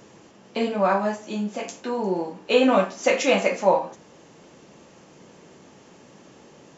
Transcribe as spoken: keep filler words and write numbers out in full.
Eh no, I was in sec two. Eh no, sec three and sec four.